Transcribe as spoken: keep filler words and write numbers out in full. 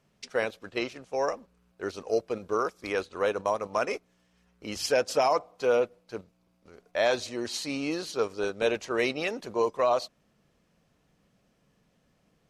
transportation for him. There's an open berth. He has the right amount of money. He sets out uh, to azure seas of the Mediterranean to go across.